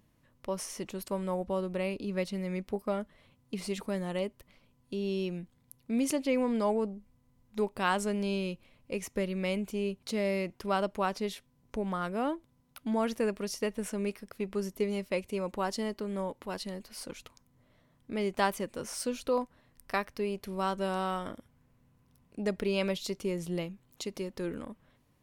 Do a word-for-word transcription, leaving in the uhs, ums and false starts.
После се чувствам много по-добре и вече не ми пука и всичко е наред. И мисля, че има много доказани експерименти, че това да плачеш помага. Можете да прочетете сами какви позитивни ефекти има плаченето, но плаченето също. Медитацията също, както и това да, да приемеш, че ти е зле, че ти е тъжно.